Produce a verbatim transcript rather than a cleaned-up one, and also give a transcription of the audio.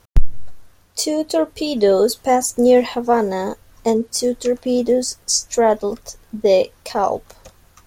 Two torpedoes passed near Havana and two torpedoes straddled the Calpe.